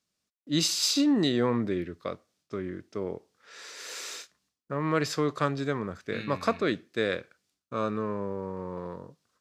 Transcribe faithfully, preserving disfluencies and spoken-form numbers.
一心に読んでいるかというとあんまりそういう感じでもなくて、まあかといってあのー